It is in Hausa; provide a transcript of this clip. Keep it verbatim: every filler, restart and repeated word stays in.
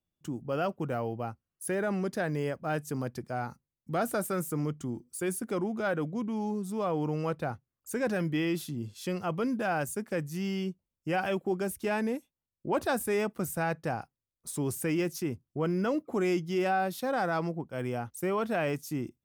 mutu ba za ku dawo ba. Sai ran mutane ya ɓaci matuƙa, ba sa son su mutu, sai suka ruga da gudu zuwa wurin wata. Suka tambaye shi, shin abin da suka ji ya aiko gaskiya ne? Wata sai ya fusata sosai ya ce, wannan kurege ya sharara muku ƙarya. Sai wata ya ce,